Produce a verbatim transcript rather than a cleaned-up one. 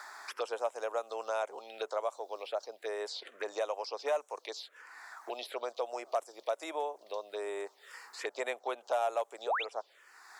Esto se está celebrando una reunión de trabajo con los agentes del diálogo social porque es un instrumento muy participativo donde se tiene en cuenta la opinión de los agentes.